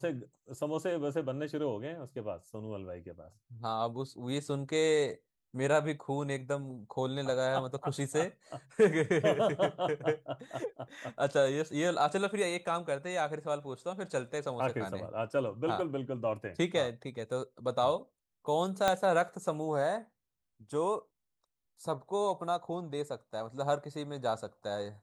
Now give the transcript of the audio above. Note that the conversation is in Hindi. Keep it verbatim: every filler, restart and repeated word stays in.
से समोसे वैसे बनने शुरू हो गए हैं उसके पास, सोनूवाल भाई के पास। हाँ, अब उस ये सुन के मेरा भी खून एकदम खोलने लगा है, मतलब खुशी से। अच्छा, ये ये आ, चलो फिर एक काम करते हैं, ये आखिरी सवाल पूछता हूँ, फिर चलते हैं समोसे आखिरी खाने। सवाल, हाँ चलो, हाँ, बिल्कुल बिल्कुल दौड़ते हैं, ठीक है हाँ। ठीक है, तो बताओ, कौन सा ऐसा रक्त समूह है जो सबको अपना खून दे सकता है, मतलब हर किसी में जा सकता है।